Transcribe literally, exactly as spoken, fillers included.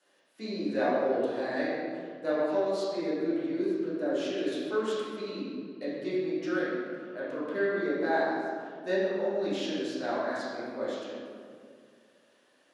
Fee, thou old hag, thou callest me a good youth, but thou shouldest first feed and give me drink, and prepare me a bath, then only shouldest thou ask me a question.